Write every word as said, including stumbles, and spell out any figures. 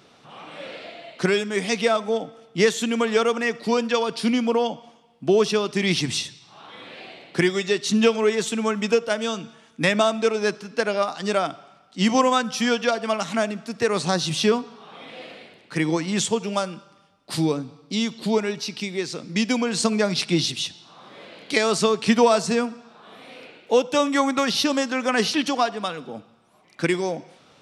그러려면 회개하고 예수님을 여러분의 구원자와 주님으로 모셔드리십시오. 그리고 이제 진정으로 예수님을 믿었다면 내 마음대로 내 뜻대로가 아니라 입으로만 주여 주여 하지 말고 하나님 뜻대로 사십시오. 그리고 이 소중한 구원, 이 구원을 지키기 위해서 믿음을 성장시키십시오. 깨어서 기도하세요. 어떤 경우도 시험에 들거나 실족하지 말고, 그리고